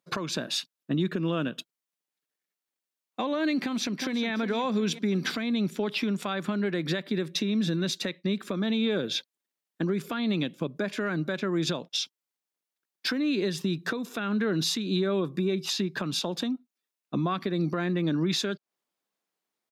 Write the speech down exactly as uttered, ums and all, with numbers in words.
process, and you can learn it. Our learning comes from Trini Amador, who's been training Fortune five hundred executive teams in this technique for many years and refining it for better and better results. Trini is the co-founder and C E O of B H C Consulting, a marketing, branding, and research